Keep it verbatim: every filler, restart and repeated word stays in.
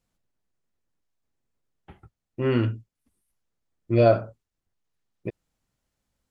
Hm, ja.